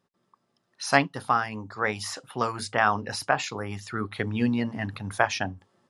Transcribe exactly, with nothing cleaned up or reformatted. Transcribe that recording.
Sanctifying grace flows down especially through communion and confession.